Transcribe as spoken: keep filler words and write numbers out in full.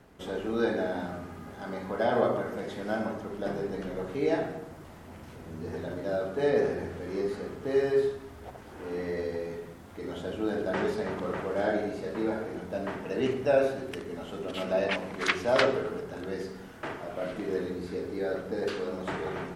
Nos ayuden a, a mejorar o a perfeccionar nuestro plan de tecnología, desde la mirada de ustedes, desde la experiencia de ustedes, eh, que nos ayuden tal vez a incorporar iniciativas que no están previstas, este, que nosotros no la hemos utilizado, pero que tal vez a partir de la iniciativa de ustedes podemos ir